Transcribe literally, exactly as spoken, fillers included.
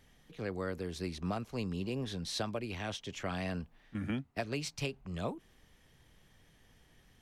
Where there's these monthly meetings and somebody has to try and mm-hmm. at least take note?